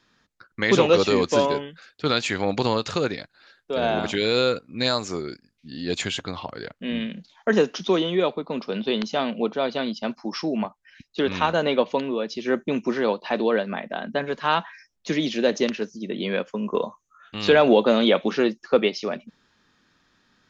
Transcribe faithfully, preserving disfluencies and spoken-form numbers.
每首歌都有自己的不同的曲风，不同的特点。对，我觉得那样子也确实更好一点。嗯，而且做音乐会更纯粹。你像我知道，像以前朴树嘛，就是他的那个风格，其实并不是有太多人买单，嗯、但是他就是一直在坚持自己的音乐风格。嗯、虽然我可能也不是特别喜欢听。